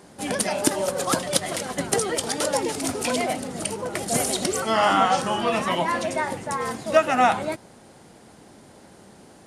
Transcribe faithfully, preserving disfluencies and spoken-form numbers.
ああ、そこだそこ。だから。